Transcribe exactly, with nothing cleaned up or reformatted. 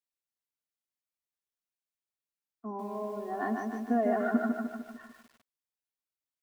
哦，原来是这样。